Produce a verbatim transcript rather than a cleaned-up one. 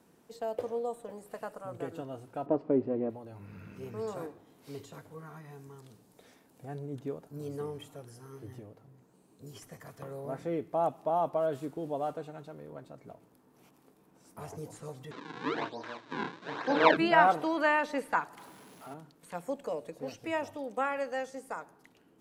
Turulosur njëzet e katër orë. Ke qënda se t'ka pas fejse ke po dhe unë. Me qa kuraja e mamë. Janë një idiota. Një nomë shtatë zane. Idiota. njëzet e katër orë. Vashi, pa, pa, para shiku, po dhe ata që kanë që me ju kanë qatë lau. As një cofë dy. Kush pi ashtu dhe është i sakt. Sa fut koti, kush pi ashtu bare dhe është i sakt.